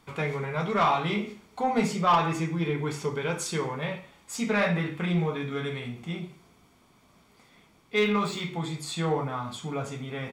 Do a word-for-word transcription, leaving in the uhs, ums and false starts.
ottengono i naturali. Come si va ad eseguire questa operazione? Si prende il primo dei due elementi e lo si posiziona sulla semiretta